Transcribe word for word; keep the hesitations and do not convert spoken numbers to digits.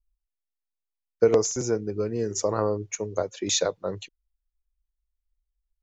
به راستی زندگانی انسان هم همچون قطره‌ای شبنم که